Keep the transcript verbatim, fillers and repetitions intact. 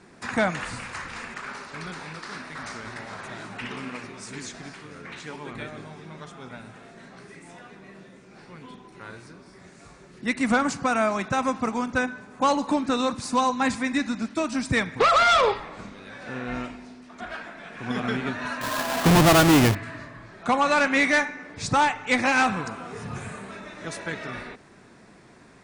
Campos. Ainda tenho que ver. Se vis escrito, não gosto de ver. E aqui vamos para a oitava pergunta. Qual o computador pessoal mais vendido de todos os tempos? Commodore Amiga. Commodore Amiga. Commodore Amiga está errado. É o Spectrum.